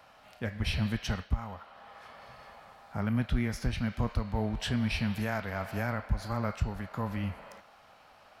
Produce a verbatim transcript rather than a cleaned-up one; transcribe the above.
jakby się wyczerpała. Ale my tu jesteśmy po to, bo uczymy się wiary, a wiara pozwala człowiekowi